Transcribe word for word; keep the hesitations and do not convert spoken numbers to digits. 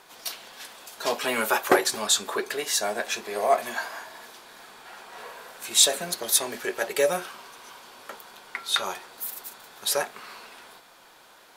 Car cleaner evaporates nice and quickly, so that should be alright in a few seconds by the time we put it back together. So, that's that.